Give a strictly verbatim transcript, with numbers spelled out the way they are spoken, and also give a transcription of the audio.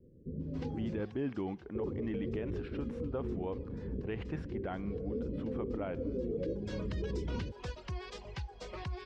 Weder Bildung noch Intelligenz schützen davor, rechtes Gedankengut zu verbreiten.